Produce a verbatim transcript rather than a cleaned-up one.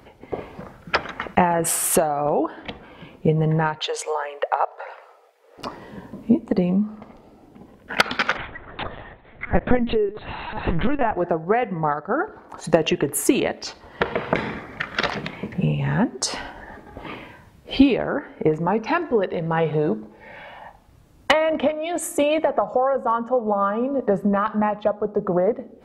as so, in the notches lined up. I printed, drew that with a red marker so that you could see it. And here is my template in my hoop. And can you see that the horizontal line does not match up with the grid?